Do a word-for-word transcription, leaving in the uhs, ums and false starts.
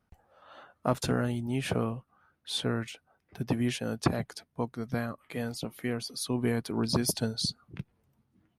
After an initial surge, the division attacked Bogdan against a fierce Soviet resistance.